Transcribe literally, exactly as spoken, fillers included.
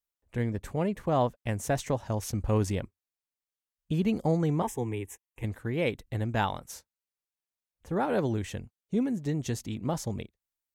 during the twenty twelve Ancestral Health Symposium. Eating only muscle meats can create an imbalance. Throughout evolution, humans didn't just eat muscle meat.